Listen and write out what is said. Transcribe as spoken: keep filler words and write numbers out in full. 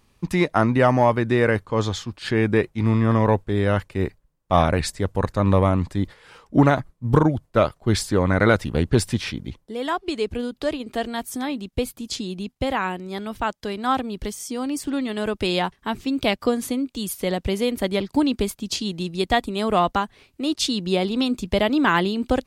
Andiamo a vedere cosa succede in Unione Europea, che pare stia portando avanti una brutta questione relativa ai pesticidi. Le lobby dei produttori internazionali di pesticidi per anni hanno fatto enormi pressioni sull'Unione Europea affinché consentisse la presenza di alcuni pesticidi vietati in Europa nei cibi e alimenti per animali importati